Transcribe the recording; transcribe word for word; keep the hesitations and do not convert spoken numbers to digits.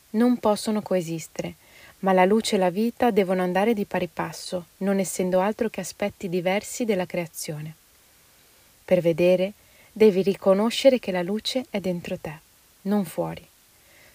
non possono coesistere, ma la luce e la vita devono andare di pari passo, non essendo altro che aspetti diversi della creazione. Per vedere, devi riconoscere che la luce è dentro te, non fuori.